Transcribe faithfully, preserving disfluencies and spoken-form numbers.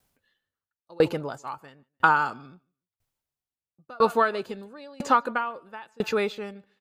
awakened less often. Um, but before they can really talk about that situation,